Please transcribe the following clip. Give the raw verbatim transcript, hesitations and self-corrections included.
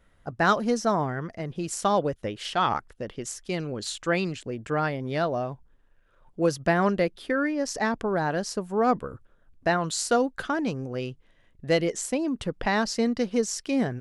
about his arm, and he saw with a shock that his skin was strangely dry and yellow, was bound a curious apparatus of rubber, bound so cunningly that it seemed to pass into his skin